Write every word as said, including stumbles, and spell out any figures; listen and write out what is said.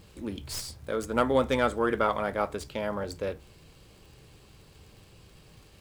leaks. That was the number one thing I was worried about when I got this camera, is that